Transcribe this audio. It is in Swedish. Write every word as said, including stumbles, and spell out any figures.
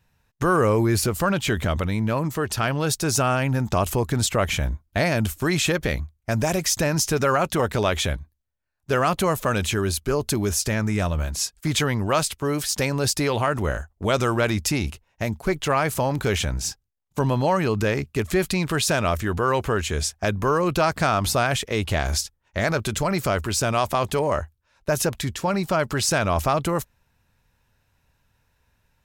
Burrow is a furniture company known for timeless design and thoughtful construction, and free shipping, and that extends to their outdoor collection. Their outdoor furniture is built to withstand the elements, featuring rust-proof stainless steel hardware, weather-ready teak, and quick-dry foam cushions. For Memorial Day, get fifteen percent off your Burrow purchase at burrow.com slash ACAST and up to twenty-five percent off outdoor. That's up to twenty-five percent off outdoor.